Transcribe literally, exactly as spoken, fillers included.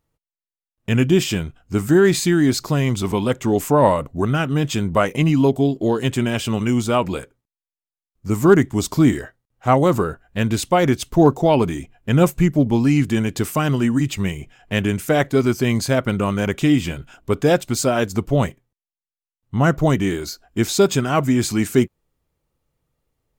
In addition, the very serious claims of electoral fraud were not mentioned by any local or international news outlet. The verdict was clear, however, and despite its poor quality, enough people believed in it to finally reach me, and in fact other things happened on that occasion, but that's besides the point. My point is, if such an obviously fake